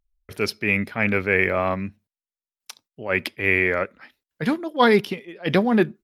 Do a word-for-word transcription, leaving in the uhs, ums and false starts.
this being kind of a, um, like a, uh I don't know why I can't I don't wanna